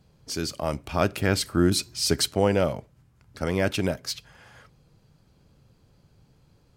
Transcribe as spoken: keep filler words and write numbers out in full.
This is on Podcast Cruise six point oh. Coming at you next.